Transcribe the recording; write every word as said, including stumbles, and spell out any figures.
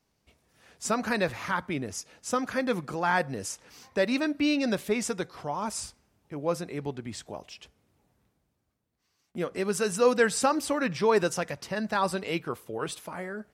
some kind of happiness, some kind of gladness, that even being in the face of the cross, it wasn't able to be squelched. You know, it was as though there's some sort of joy that's like a ten thousand acre forest fire,